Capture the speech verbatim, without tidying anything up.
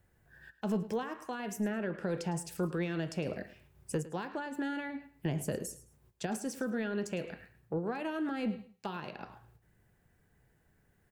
of a Black Lives Matter protest for Breonna Taylor. It says Black Lives Matter, and it says justice for Breonna Taylor, right on my bio.